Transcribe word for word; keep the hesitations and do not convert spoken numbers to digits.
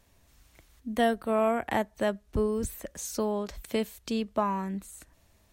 The girl at the booth sold fifty bonds.